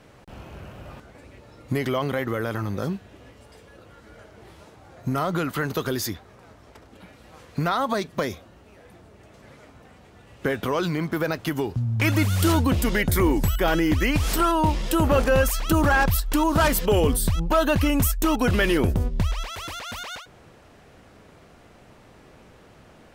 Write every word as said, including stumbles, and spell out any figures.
నీకు long ride వెళ్ళాలని ఉందా? నా గర్ల్ ఫ్రెండ్తో కలిసి నా బైక్ పై పెట్రోల్ నింపి వెనక్కివ్వు. ఇది too good to be true, కానీ ఇది true. Two burgers, two wraps, two rice bowls. Burger Kings too good menu.